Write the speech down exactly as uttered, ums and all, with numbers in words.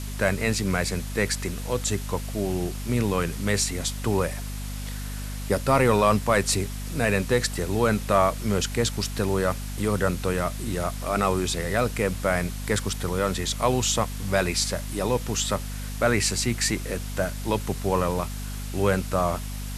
Tämän ensimmäisen tekstin otsikko kuuluu Milloin Messias tulee? Ja tarjolla on paitsi näiden tekstien luentaa myös keskusteluja, johdantoja ja analyysejä jälkeenpäin. Keskusteluja on siis alussa, välissä ja lopussa. Välissä siksi, että loppupuolella luentaa